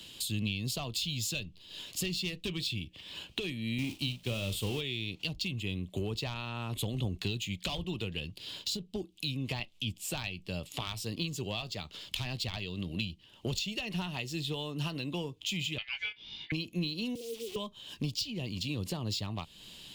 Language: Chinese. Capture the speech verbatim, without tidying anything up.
使年少气盛，这些对不起，对于一个所谓要竞选国家总统格局高度的人，是不应该一再的发生。因此，我要讲，他要加油努力。我期待他还是说他能够继续。你你应该是说，你既然已经有这样的想法。